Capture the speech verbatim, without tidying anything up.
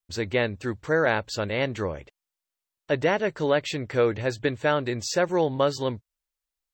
again through prayer apps on Android. A data collection code has been found in several Muslim